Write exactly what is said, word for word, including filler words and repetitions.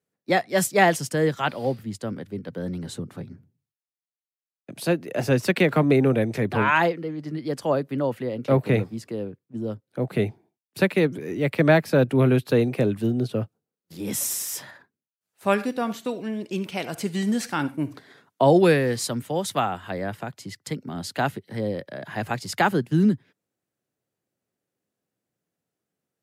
Jeg, jeg, jeg er altså stadig ret overbevist om, at vinterbadning er sundt for en. Så, altså, så kan jeg komme med endnu et anklagepunkt. Nej, det, jeg tror ikke, vi når flere anklagepunkter. Okay. Vi skal videre. Okay. Så kan jeg, jeg kan mærke så, at du har lyst til at indkalde et vidne, så. Yes. Folkedomstolen indkalder til vidneskranken. Og øh, som forsvar har jeg faktisk tænkt mig at skaffe, øh, har jeg faktisk skaffet et vidne,